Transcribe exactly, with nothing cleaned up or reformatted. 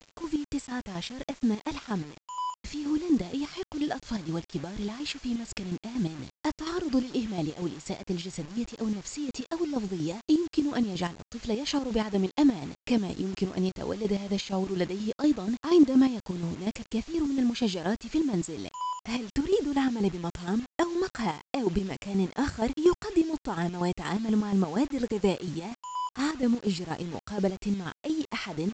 كوفيد تسعة عشر أثناء الحمل. في هولندا يحق للأطفال والكبار العيش في مسكن آمن. التعرض للإهمال أو الإساءة الجسدية أو النفسية أو اللفظية يمكن أن يجعل الطفل يشعر بعدم الأمان، كما يمكن أن يتولد هذا الشعور لديه أيضا عندما يكون هناك الكثير من المشجرات في المنزل. هل تريد العمل بمطعم أو مقهى أو بمكان آخر يقدم الطعام ويتعامل مع المواد الغذائية؟ عدم إجراء مقابلة مع أي أحد